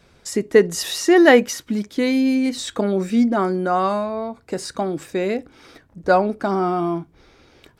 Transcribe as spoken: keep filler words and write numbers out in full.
C'était difficile à expliquer ce qu'on vit dans le Nord, qu'est-ce qu'on fait. Donc, en